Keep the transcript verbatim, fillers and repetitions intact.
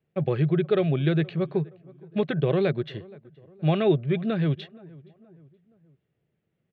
ବହିଗୁଡ଼ିକର ମୂଲ୍ୟ ଦେଖିବାକୁ ମୋତେ ଡର ଲାଗୁଛି, ମନ ଉଦ୍‌ବିଗ୍ନ ହେଉଛି।